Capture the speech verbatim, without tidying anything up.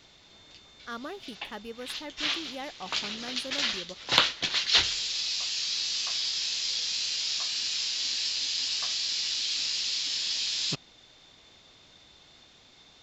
আমাৰ শিক্ষা ব্যৱস্থাৰ প্ৰতি ইয়াৰ অসন্মানজনক ব্যৱহাৰ